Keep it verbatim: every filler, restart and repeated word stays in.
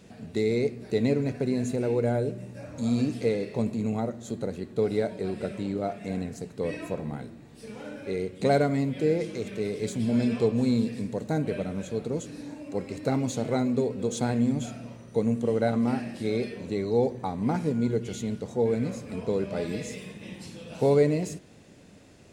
de tener una experiencia laboral y eh, continuar su trayectoria educativa en el sector formal. Eh, claramente este, es un momento muy importante para nosotros porque estamos cerrando dos años con un programa que llegó a más de mil ochocientos jóvenes en todo el país, jóvenes